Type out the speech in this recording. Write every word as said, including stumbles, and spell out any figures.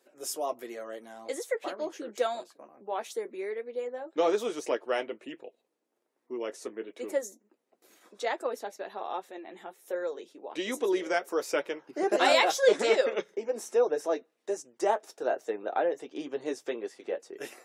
the swab video right now. Is this for people who don't wash their beard every day, though? No, this was just, like, random people who, like, submitted to Because... Him. Jack always talks about how often and how thoroughly he washes. Do you believe that for a second? Yeah, I actually do. Even still, there's like there's depth to that thing that I don't think even his fingers could get to.